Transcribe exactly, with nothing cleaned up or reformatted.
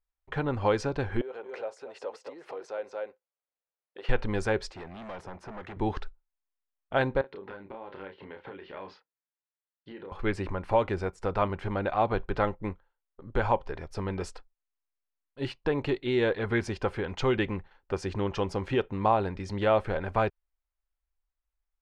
Können Häuser der höheren Klasse nicht auch stilvoll sein? Ich hätte mir selbst hier niemals ein Zimmer gebucht. Ein Bett und ein Bad reichen mir völlig aus. Jedoch will sich mein Vorgesetzter damit für meine Arbeit bedanken, behauptet er zumindest. Ich denke eher, er will sich dafür entschuldigen, dass ich nun schon zum vierten Mal in diesem Jahr für eine weitere